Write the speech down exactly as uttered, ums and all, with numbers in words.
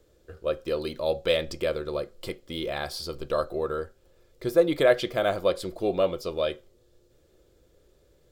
like the elite all band together to like kick the asses of the Dark Order. Because then you could actually kind of have like some cool moments of like,